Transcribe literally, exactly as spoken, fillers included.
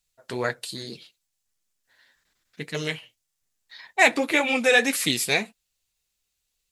Tô aqui. Fica meio... É, porque o mundo dele é difícil, né?